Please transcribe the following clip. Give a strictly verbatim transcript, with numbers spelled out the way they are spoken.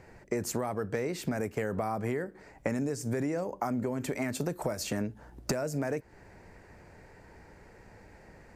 It's Robert Bache, Medicare Bob here, and in this video I'm going to answer the question, does Medicare